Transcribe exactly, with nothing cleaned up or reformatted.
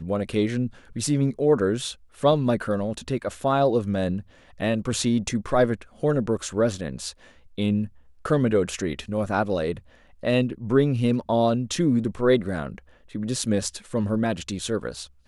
On one occasion, receiving orders from my colonel to take a file of men and proceed to Private Hornibrook's residence in Kermodode Street, North Adelaide, and bring him on to the parade ground to be dismissed from Her Majesty's service.